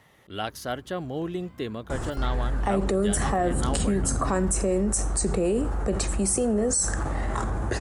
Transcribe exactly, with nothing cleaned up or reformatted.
लागसारच्या मौलिंग तेमकाच्या नावान I don't have cute content today, but if you've seen this